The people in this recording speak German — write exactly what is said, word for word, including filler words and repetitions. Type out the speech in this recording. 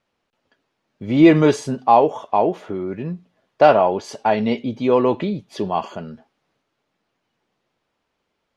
Wir müssen auch aufhören, daraus eine Ideologie zu machen.